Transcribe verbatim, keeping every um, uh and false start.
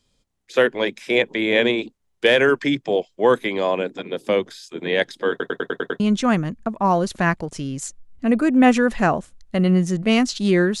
certainly can't be any better people working on it than the folks, than the experts. The enjoyment of all his faculties, and a good measure of health, and in his advanced years